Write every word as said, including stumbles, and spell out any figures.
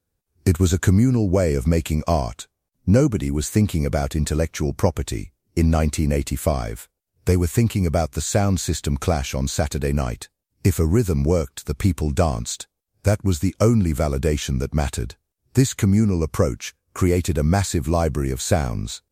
It was a communal way of making art. Nobody was thinking about intellectual property in nineteen eighty-five. They were thinking about the sound system clash on Saturday night. If a rhythm worked, the people danced. That was the only validation that mattered. This communal approach created a massive library of sounds.